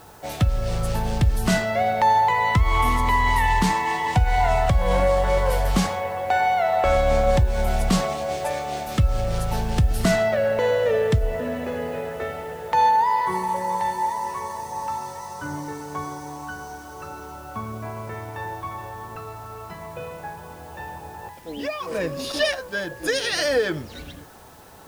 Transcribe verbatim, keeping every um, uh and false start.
Ja men shit, damn!